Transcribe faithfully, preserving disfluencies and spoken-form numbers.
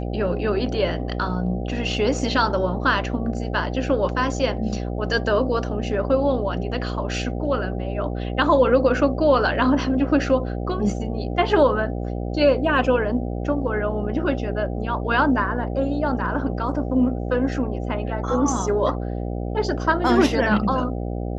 有有一点嗯，就是学习上的文化冲击吧。就是我发现我的德国同学会问我你的考试过了没有，然后我如果说过了，然后他们就会说恭喜你。但是我们这个亚洲人中国人，我们就会觉得你要我要拿了 A， 要拿了很高的分分数你才应该恭喜我。哦、但是他们就会觉得哦。